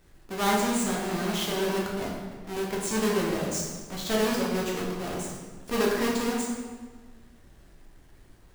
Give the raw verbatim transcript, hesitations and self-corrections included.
The rising sun now showed the cliff, and they could see the windows, the shutters of which were closed. Through the curtains